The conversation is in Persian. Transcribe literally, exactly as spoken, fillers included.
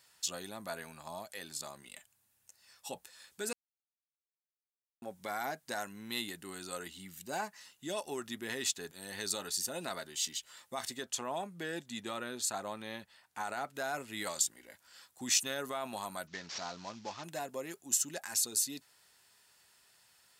اسرائیل هم برای اونها الزامیه. خب بذار ما بعد در می دو هزار و هفده یا اردیبهشت هزار و سیصد و نود و شش وقتی که ترامپ به دیدار سران عرب در ریاض میره، کوشنر و محمد بن سلمان با هم درباره اصول اساسی